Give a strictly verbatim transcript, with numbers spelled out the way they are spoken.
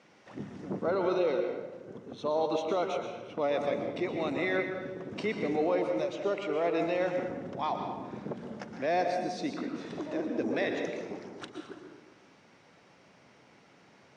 Right over there. It's all the structure. That's why if I can get one here, keep them away from that structure right in there. Wow. That's the secret. That's the magic.